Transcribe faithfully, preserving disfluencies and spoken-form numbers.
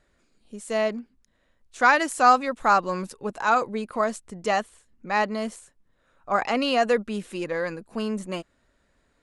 He said, "Try to solve your problems without recourse to death, madness, or any other beefeater in the Queen's name."